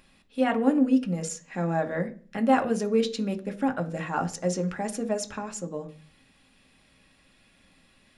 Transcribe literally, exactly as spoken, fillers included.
He had one weakness, however, and that was a wish to make the front of the house as impressive as possible.